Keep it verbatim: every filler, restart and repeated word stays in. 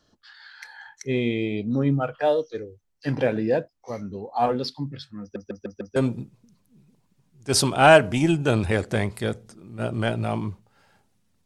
eh, muy marcado, pero en realidad cuando hablas con personas... De, de, de, de, det som är bilden helt enkelt, men, men,